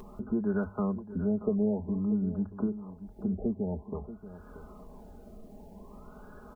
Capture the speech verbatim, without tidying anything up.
au pied de la sainte qui bien comme air voulut lui dicter une procuration.